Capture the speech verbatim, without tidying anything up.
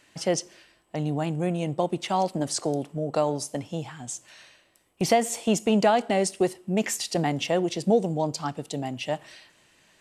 Only Wayne Rooney and Bobby Charlton have scored more goals than he has. He says he's been diagnosed with mixed dementia, which is more than one type of dementia.